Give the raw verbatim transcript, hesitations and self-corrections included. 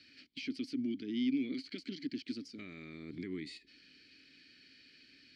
що це все буде. І, ну, розкажи трішки за це. А, дивись.